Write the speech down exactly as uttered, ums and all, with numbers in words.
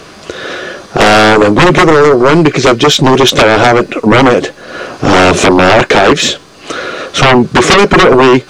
Um, I'm going to give it a little run because I've just noticed that I haven't run it uh, from my archives. So before I put it away,